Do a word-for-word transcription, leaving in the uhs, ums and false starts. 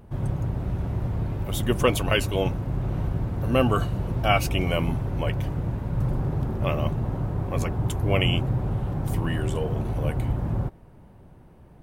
I have some good friends from high school. I remember asking them, like, I don't know, I was like twenty-three years old, like,